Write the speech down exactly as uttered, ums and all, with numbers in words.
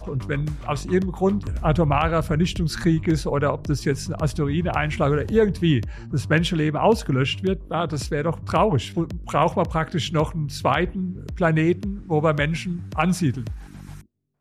Und wenn aus irgendeinem Grund atomarer Vernichtungskrieg ist oder ob das jetzt ein Asteroideneinschlag oder irgendwie das Menschenleben ausgelöscht wird, na, das wäre doch traurig. Braucht man praktisch noch einen zweiten Planeten, wo wir Menschen ansiedeln.